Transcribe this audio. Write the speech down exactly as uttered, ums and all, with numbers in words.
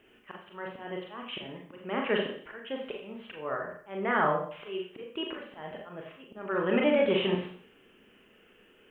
Customer satisfaction with mattresses purchased in-store, and now save fifty percent on the Sleep Number limited edition